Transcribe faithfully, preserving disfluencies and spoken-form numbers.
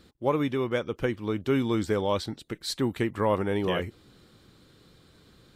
What do we do about the people who do lose their licence but still keep driving anyway? Yeah.